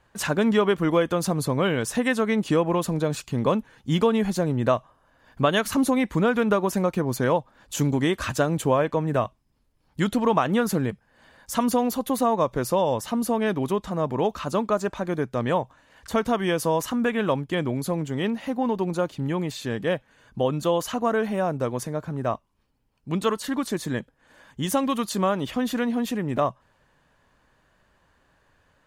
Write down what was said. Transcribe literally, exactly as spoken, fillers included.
작은 기업에 불과했던 삼성을 세계적인 기업으로 성장시킨 건 이건희 회장입니다. 만약 삼성이 분할된다고 생각해보세요. 중국이 가장 좋아할 겁니다. 유튜브로 만년설님, 삼성 서초사옥 앞에서 삼성의 노조 탄압으로 가정까지 파괴됐다며 철탑 위에서 삼백 일 넘게 농성 중인 해고 노동자 김용희 씨에게 먼저 사과를 해야 한다고 생각합니다. 문자로 칠구칠칠님, 이상도 좋지만 현실은 현실입니다.